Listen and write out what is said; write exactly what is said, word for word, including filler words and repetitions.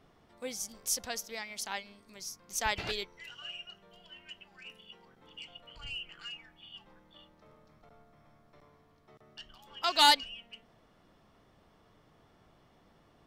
was supposed to be on your side and was decided to be. Oh God!